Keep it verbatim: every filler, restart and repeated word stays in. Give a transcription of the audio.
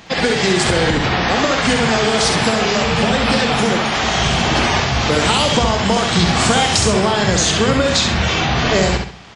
Biggies, baby. I'm not giving that Washington up right that quick. But how about Markey cracks the line of scrimmage and